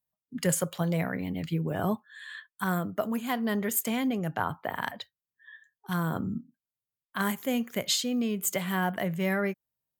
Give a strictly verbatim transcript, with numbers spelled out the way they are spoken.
disciplinarian, if you will. Um, but we had an understanding about that. Um, I think that she needs to have a very